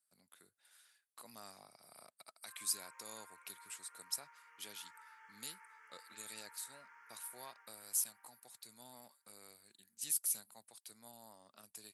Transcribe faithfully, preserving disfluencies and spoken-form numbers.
Donc, heu, quand on m'a accusé à tort ou quelque chose comme ça, j'agis. Mais, heu, les réactions parfois, heu, c'est un comportement, heu, ils disent que c'est un comportement intellectuel